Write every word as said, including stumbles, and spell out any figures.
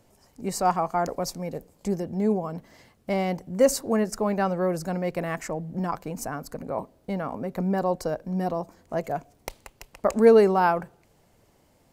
You saw how hard it was for me to do the new one. And this, when it's going down the road, is going to make an actual knocking sound. It's going to go, you know, make a metal to metal, like a, but really loud.